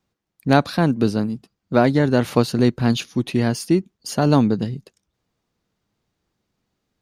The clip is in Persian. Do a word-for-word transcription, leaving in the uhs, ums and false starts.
لبخند بزنید و اگر در فاصله پنج فوتی هستید سلام بدهید.